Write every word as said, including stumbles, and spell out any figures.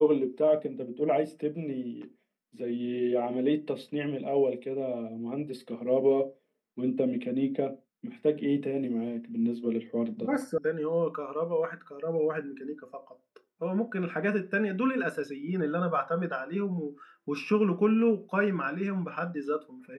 الشغل بتاعك انت بتقول عايز تبني زي عملية تصنيع من الأول كده، مهندس كهرباء وانت ميكانيكا، محتاج ايه تاني معاك بالنسبة للحوار ده؟ بس تاني هو كهرباء، واحد كهرباء وواحد ميكانيكا فقط. هو ممكن الحاجات التانية دول الأساسيين اللي أنا بعتمد عليهم و- والشغل كله قايم عليهم بحد ذاتهم، فاهم؟